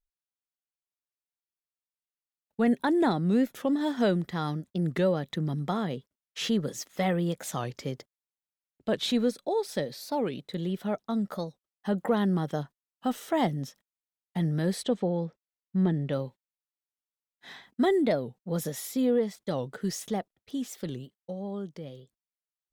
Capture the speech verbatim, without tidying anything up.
When Anna moved from her hometown in Goa to Mumbai, she was very excited. But she was also sorry to leave her uncle, her grandmother, her friends, and most of all, Mundo. Mundo was a serious dog who slept peacefully all day.